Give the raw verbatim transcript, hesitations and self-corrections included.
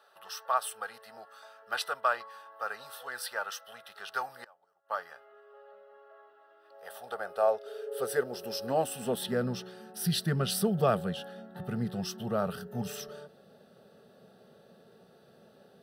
do espaço marítimo, mas também para influenciar as políticas da União Europeia. É fundamental fazermos dos nossos oceanos sistemas saudáveis que permitam explorar recursos